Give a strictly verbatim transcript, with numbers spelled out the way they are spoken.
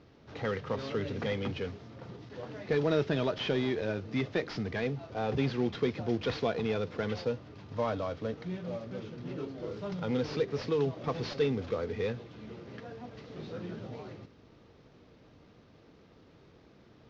carried across through to the game engine. Okay, one other thing I'd like to show you, uh, the effects in the game. Uh, these are all tweakable just like any other parameter via Live Link. I'm going to select this little puff of steam we've got over here.